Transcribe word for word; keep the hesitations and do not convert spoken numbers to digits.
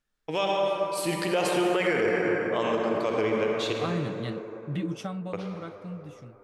Hava sirkülasyonuna göre anladığım kadarıyla şey. Aynen yani bir uçan balon bıraktığını düşün.